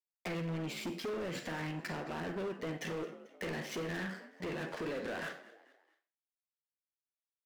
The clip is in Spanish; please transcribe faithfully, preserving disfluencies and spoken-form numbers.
El municipio está enclavado dentro de la Sierra de la Culebra.